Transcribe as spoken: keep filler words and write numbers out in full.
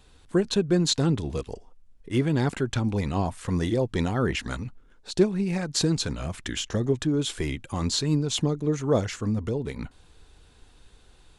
Fritz had been stunned a little. Even after tumbling off from the yelping Irishman, still he had sense enough to struggle to his feet on seeing the smugglers rush from the building.